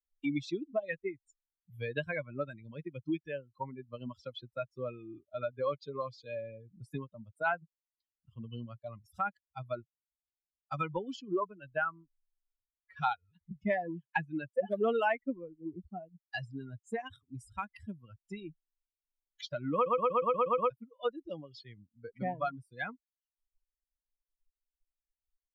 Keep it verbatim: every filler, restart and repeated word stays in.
עם אישיות בעייתית. ודרך אגב, אני לא יודע, אני גם ראיתי בטוויטר כל מיני דברים עכשיו שצצו על, על הדעות שלו, שנשים אותם בצד, אנחנו מדברים רק על המשחק, אבל, אבל ברור שהוא לא בן אדם קל. כן. אז לנצח... גם לא לייקable במיוחד. אז לנצח משחק חברתי, כשאתה לא, לא, לא, לא, לא, לא, אפילו עוד יותר מרשים, במובן מסוים,